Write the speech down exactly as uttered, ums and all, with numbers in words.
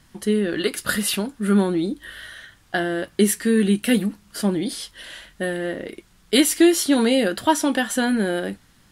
L'expression je m'ennuie. Euh, Est-ce que les cailloux s'ennuient? euh, Est-ce que si on met trois cents personnes euh,